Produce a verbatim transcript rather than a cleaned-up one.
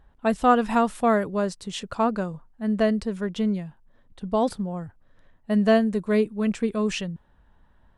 I thought of how far it was to Chicago, and then to Virginia, to Baltimore, and then the great wintry ocean.